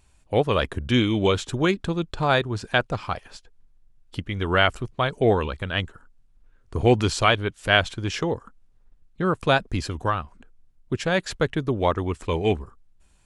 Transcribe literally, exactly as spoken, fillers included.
All that I could do was to wait till the tide was at the highest, keeping the raft with my oar like an anchor, to hold the side of it fast to the shore, near a flat piece of ground, which I expected the water would flow over.